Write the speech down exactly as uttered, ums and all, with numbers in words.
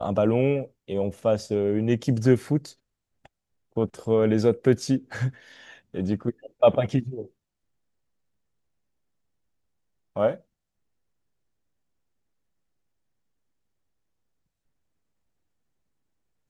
un ballon et on fasse euh, une équipe de foot contre euh, les autres petits. Et du coup, il y a le papa qui joue. Ouais.